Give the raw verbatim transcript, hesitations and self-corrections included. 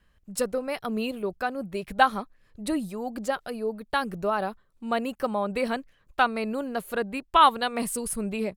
ਜਦੋਂ ਮੈਂ ਅਮੀਰ ਲੋਕਾਂ ਨੂੰ ਦੇਖਦਾ ਹਾਂ ਜੋ ਯੋਗ ਜਾਂ ਅਯੋਗ ਢੰਗ ਦੁਆਰਾ ਮਨੀ ਕਮਾਉਂਦੇ ਹਨ ਤਾਂ ਮੈਨੂੰ ਨਫ਼ਰਤ ਦੀ ਭਾਵਨਾ ਮਹਿਸੂਸ ਹੁੰਦੀ ਹੈ।